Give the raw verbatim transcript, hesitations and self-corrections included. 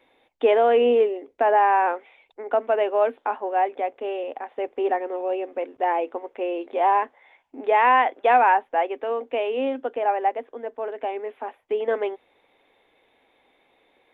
Quiero ir para un campo de golf a jugar ya que hace pila que no voy en verdad y como que ya, ya, ya basta. Yo tengo que ir porque la verdad que es un deporte que a mí me fascina, me